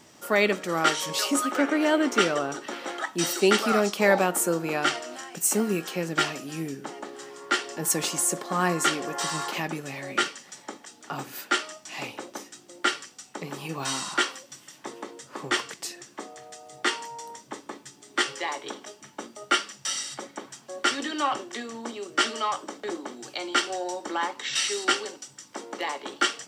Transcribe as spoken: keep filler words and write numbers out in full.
afraid of drugs. And she's like every other dealer. You think you don't care about Sylvia, but Sylvia cares about you. And so she supplies you with the vocabulary of hate. And you are hooked. Daddy, you do not do, you do not do any more black shoe. And Daddy,